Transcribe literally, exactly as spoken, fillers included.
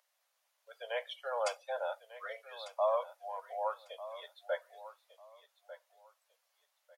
With an external antenna, ranges of or more can be expected.